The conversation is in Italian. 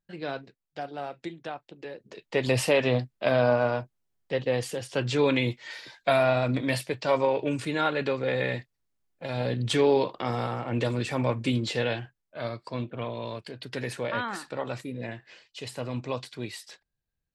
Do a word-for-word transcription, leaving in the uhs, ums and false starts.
pratica, d- dalla build-up de- de- delle serie, eh, delle s- stagioni, eh, mi mi aspettavo un finale dove eh, Joe, eh, andiamo, diciamo, a vincere eh, contro t- tutte le sue ex, Ah, però alla fine c'è stato un plot twist.